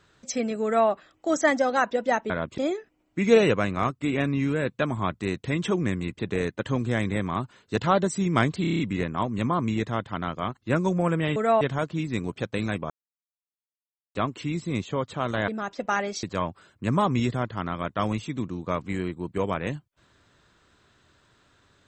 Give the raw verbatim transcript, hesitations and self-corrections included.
အခြေအနေကိုတော့ကိုစံကျော်ကပြောပြပေးပါမယ်။ပြီးခဲ့တဲ့ရက်ပိုင်းက ကေအန်ယူ ရဲ့တပ်မဟာတစ်ထိန်းချုပ်နယ်မြေဖြစ်တဲ့သထုံခရိုင်ထဲမှာရထားတစ်စီးမိုင်းထိပြီးတဲ့နောက်မြန်မာ့မီးရထားဌာနကရန်ကုန်မော်လမြိုင်ရထားခရီးစဉ်ကိုဖျက်သိမ်းလိုက်ပါကြောင့်ခရီးစဉ်လျှော့ချလိုက်ရမှာဖြစ်ပါတယ်။ကြောင့်မြန်မာ့မီးရထားဌာနကတာဝန်ရှိသူတို့က ဗွီအိုအေကိုပြောပါတယ်။